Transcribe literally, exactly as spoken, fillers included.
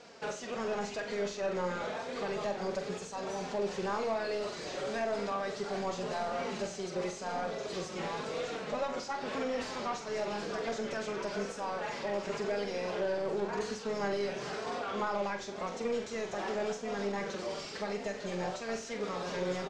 Sigurno da nas čeka još jedna kvalitetna utakmica sada u ovom polufinalu, ali verujem da ova ekipa može da, da se izbori sa Turskim. Pa dobro, svakako nam je došla jedna, da kažem, teža utakmica ovo protiv Belgije, jer u grupi smo imali malo lakše protivnike, tako da nismo imali neke kvalitetnije mečeve, sigurno da nam je